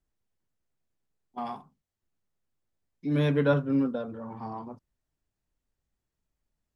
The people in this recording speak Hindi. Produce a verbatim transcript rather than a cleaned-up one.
हाँ, मैं भी डस्टबिन में डाल रहा हूँ, हाँ।